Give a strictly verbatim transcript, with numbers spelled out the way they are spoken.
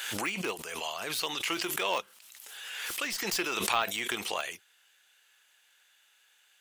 rebuild their lives on the truth of God. Please consider the part you can play